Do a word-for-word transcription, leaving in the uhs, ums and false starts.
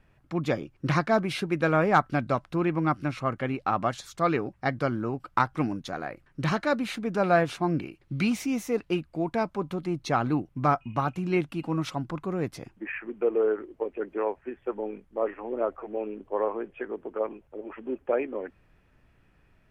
পর্যায়ে ঢাকা বিশ্ববিদ্যালয়ে আপনার দপ্তর এবং আপনার সরকারি আবাসস্থলেও একদল লোক আক্রমণ চালায়। ঢাকা বিশ্ববিদ্যালয়ের সঙ্গে বিসিএস এর এই কোটা পদ্ধতি চালু বা বাতিলের কি কোনো সম্পর্ক রয়েছে? বিশ্ববিদ্যালয়ের উপাচার্য অফিস এবং বাসভবনে আক্রমণ করা হয়েছে গতকাল, এবং শুধু তাই নয়,